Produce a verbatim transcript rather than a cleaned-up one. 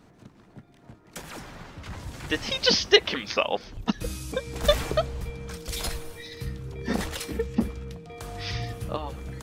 Did he just stick himself? Oh.